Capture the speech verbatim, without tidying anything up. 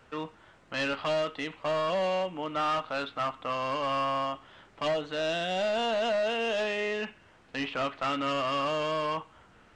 מרחטיבך מונח אסנחתו פזר תשתקתנו